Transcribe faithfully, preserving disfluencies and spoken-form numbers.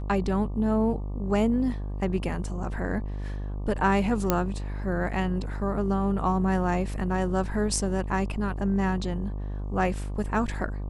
I don't know when I began to love her, but I have loved her and her alone all my life, and I love her so that I cannot imagine life without her.